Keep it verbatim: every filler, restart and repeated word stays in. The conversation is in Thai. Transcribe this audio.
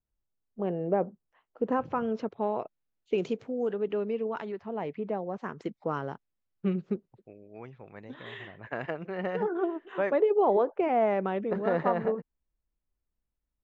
เหมือนแบบคือถ้าฟังเฉพาะสิ่งที่พูดโดยโดยไม่รู้ว่าอายุเท่าไหร่พี่เดาว่าสามสิบกว่าละ โอ้ยผมไม่ได้แก่ขนาดนั้นไม่ ไม่ได้บอกว่าแก่หมายถึงว่าความรู้